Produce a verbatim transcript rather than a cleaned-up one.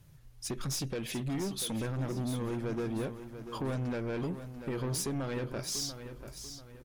Ses principales figures sont Bernardino Rivadavia, Juan Lavalle et José María Paz.